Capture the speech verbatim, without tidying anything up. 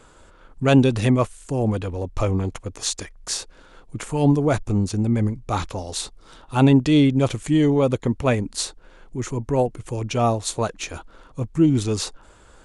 rendered him a formidable opponent with the sticks, which formed the weapons in the mimic battles, and indeed not a few were the complaints which were brought before Giles Fletcher of bruises